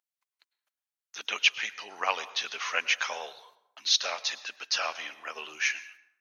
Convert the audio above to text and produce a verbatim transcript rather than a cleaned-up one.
The Dutch people rallied to the French call and started the Batavian Revolution.